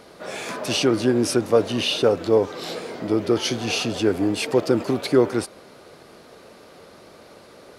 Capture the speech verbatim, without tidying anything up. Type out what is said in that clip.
tysiąc dziewięćset dwadzieścia do, do, do trzydziestu dziewięciu, potem krótki okres